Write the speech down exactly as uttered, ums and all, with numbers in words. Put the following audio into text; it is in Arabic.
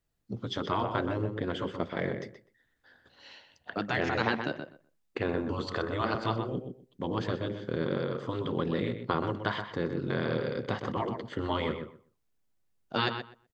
ما كنتش أتوقع إن أنا ممكن أشوفها في حياتي. كنت عارف انا يعني حتى. كان بص، كان لي واحد صاحبه باباه شغال في فندق ولا إيه، معمول تحت ال- تحت الأرض في المية. آه.